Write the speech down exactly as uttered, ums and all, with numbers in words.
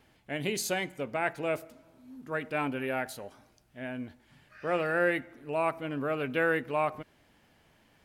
and he sank the back left right down to the axle. And Brother Eric Lockman and Brother Derek Lockman